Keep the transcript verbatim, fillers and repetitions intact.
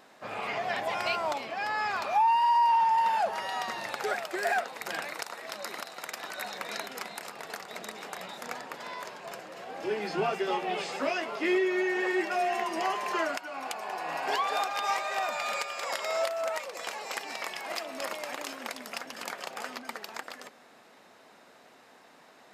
That's a big thing. Good kill! Please welcome Strikey the Wonder Dog. Good job, Micah! I don't know. I don't know. I don't remember last year.